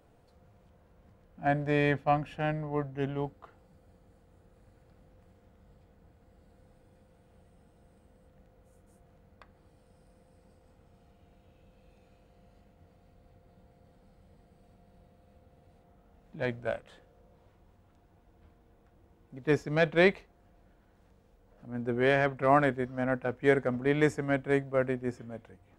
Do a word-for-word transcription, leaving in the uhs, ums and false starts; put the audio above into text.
and the function would look like that. It is symmetric. I mean the way I have drawn it, it may not appear completely symmetric, but it is symmetric.